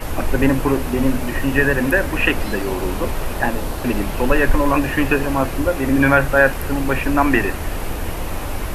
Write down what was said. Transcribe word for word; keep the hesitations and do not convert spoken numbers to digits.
Aslında benim benim düşüncelerim de bu şekilde yoğruldu. Yani ne bileyim, sola yakın olan düşüncelerim aslında benim üniversite hayatımın başından beri